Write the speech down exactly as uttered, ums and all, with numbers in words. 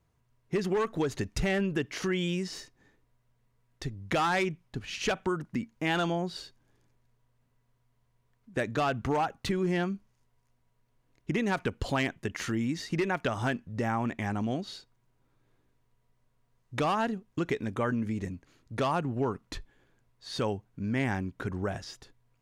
His work was to tend the trees, to guide, to shepherd the animals that God brought to him. He didn't have to plant the trees. He didn't have to hunt down animals. God, look at in the Garden of Eden, God worked so man could rest.